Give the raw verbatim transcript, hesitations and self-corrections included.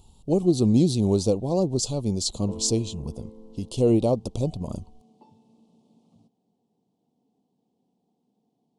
What was amusing was that while I was having this conversation with him, he carried out the pantomime.